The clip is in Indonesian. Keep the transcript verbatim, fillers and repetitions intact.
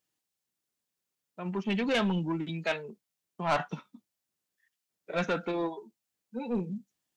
Kampusnya juga yang menggulingkan Soeharto. Salah satu, hmm,